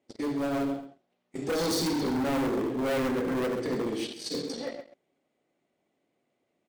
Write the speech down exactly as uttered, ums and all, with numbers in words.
in that it doesn't seem to matter where the periodic table is set.